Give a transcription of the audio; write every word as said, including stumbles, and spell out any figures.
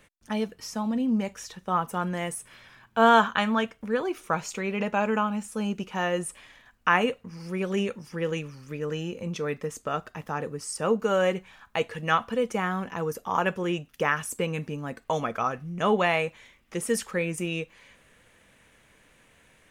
I have so many mixed thoughts on this. Uh, I'm like really frustrated about it, honestly, because I really, really, really enjoyed this book. I thought it was so good. I could not put it down. I was audibly gasping and being like, oh my God, no way. This is crazy.